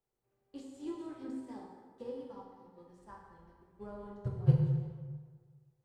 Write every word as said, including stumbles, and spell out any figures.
Isildur himself gave our people the sapling that would grow into the White Tree.